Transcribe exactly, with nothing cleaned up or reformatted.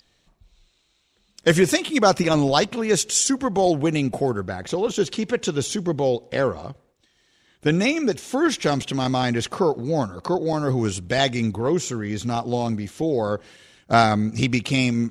If you're thinking about the unlikeliest Super Bowl winning quarterback, so let's just keep it to the Super Bowl era, the name that first jumps to my mind is Kurt Warner. Kurt Warner, who was bagging groceries not long before um, he became